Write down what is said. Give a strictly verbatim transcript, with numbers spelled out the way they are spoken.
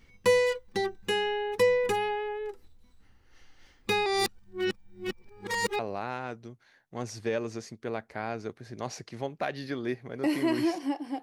Calado, umas velas assim pela casa. Eu pensei, nossa, que vontade de ler, mas não tem luz.